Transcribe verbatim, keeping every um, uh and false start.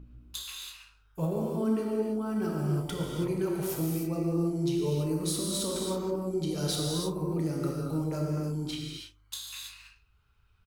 Obumonde bw'omwana omuto bulina kufumbibwa bulungi obwo ne busoosotulwa bulungi asobole okubulya nga bugonda bulungi.